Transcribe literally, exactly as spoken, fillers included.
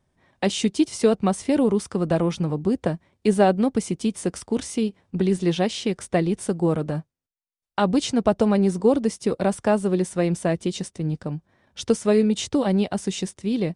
Ощутить всю атмосферу русского дорожного быта и заодно посетить с экскурсией близлежащие к столице города. Обычно потом они с гордостью рассказывали своим соотечественникам, что свою мечту они осуществили,